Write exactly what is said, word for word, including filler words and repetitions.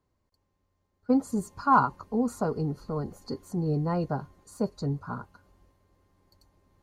Princes Park also influenced its near neighbour, Sefton Park.